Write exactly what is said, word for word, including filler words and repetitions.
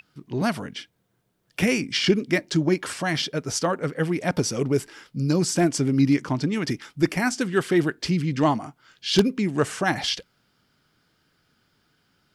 leverage. Kay shouldn't get to wake fresh at the start of every episode with no sense of immediate continuity. The cast of your favorite T V drama shouldn't be refreshed